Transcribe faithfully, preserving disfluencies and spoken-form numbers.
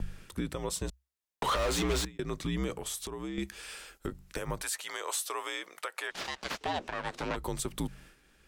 kdy tam vlastně pochází mezi jednotlivými ostrovy, tematickými ostrovy, tak jak opravdu k tomu konceptu